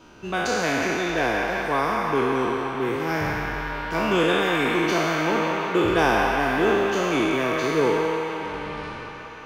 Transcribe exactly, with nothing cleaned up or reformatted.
Ban chấp hành Trung ương Đảng các khóa mười một, mười hai tháng mười năm hai nghìn không trăm hai mươi mốt được Đảng, Nhà nước cho nghỉ theo chế độ.